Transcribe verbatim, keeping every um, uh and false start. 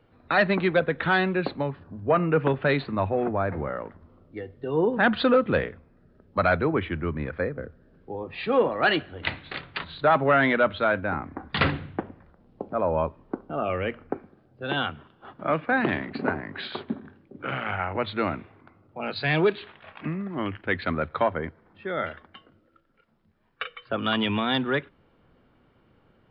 I think you've got the kindest, most wonderful face in the whole wide world. You do? Absolutely. But I do wish you'd do me a favor. Well, sure, anything. Stop wearing it upside down. Hello, Walt. Hello, Rick. Sit down. Oh, thanks, thanks. Uh, what's doing? Want a sandwich? Mm, I'll take some of that coffee. Sure. Something on your mind, Rick?